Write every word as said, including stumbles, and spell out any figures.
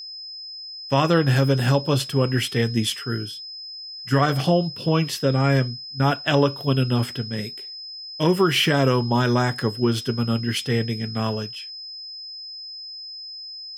Father in heaven, help us to understand these truths. Drive home points that I am not eloquent enough to make. Overshadow my lack of wisdom and understanding and knowledge.